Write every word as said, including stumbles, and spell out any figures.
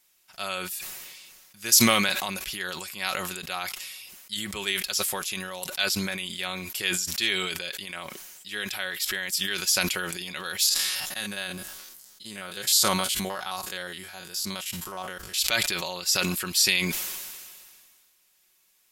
of this moment on the pier looking out over the dock. You believed as a fourteen-year-old, as many young kids do, that, you know, your entire experience, you're the center of the universe. And then, you know, there's so much more out there. You have this much broader perspective all of a sudden from seeing